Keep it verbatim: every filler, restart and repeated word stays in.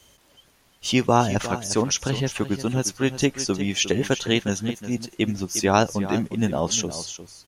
Hier war er Fraktionssprecher für Gesundheitspolitik sowie stellvertretendes Mitglied im Sozial- und im Innenausschuss.